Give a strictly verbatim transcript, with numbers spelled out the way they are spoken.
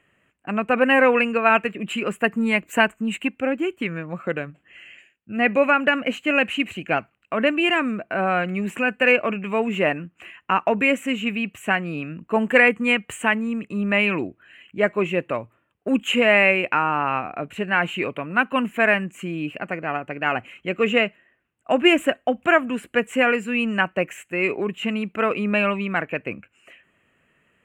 A notabene Rowlingová teď učí ostatní, jak psát knížky pro děti, mimochodem. Nebo vám dám ještě lepší příklad. Odebírám uh, newslettery od dvou žen a obě se živí psaním, konkrétně psaním e-mailů, jakože to učej a přednáší o tom na konferencích a tak dále a tak dále. Jakože obě se opravdu specializují na texty určený pro e-mailový marketing.